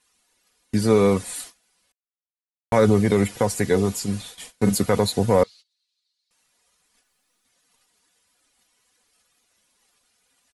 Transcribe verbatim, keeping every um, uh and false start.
diese halbe wieder durch Plastik ersetzen. Ich finde es so katastrophal.